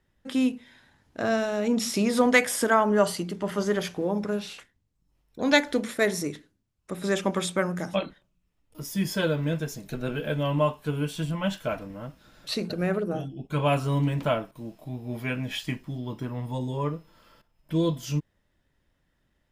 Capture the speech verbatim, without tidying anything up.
Aqui, ah, indeciso, onde é que será o melhor sítio para fazer as compras? Onde é que tu preferes ir para fazer as compras do supermercado? Olha, sinceramente, é assim, cada vez, é normal que cada vez seja mais caro, não é? Sim, também é verdade. O, o cabaz alimentar que o, que o governo estipula ter um valor, todos